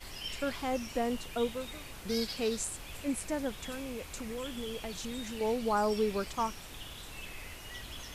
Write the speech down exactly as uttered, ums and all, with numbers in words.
her head bent over her writing case instead of turning it toward me as usual while we were talking.